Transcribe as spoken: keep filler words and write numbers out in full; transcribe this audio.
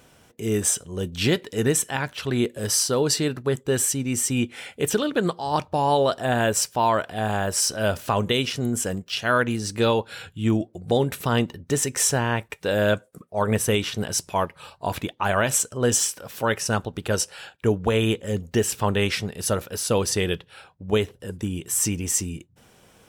is legit. It is actually associated with the C D C. It's a little bit an oddball as far as uh, foundations and charities go. You won't find this exact uh, organization as part of the I R S list, for example, because the way uh, this foundation is sort of associated with the C D C